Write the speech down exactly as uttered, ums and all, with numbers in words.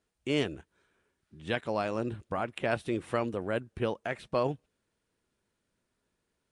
in Jekyll Island, broadcasting from the Red Pill Expo.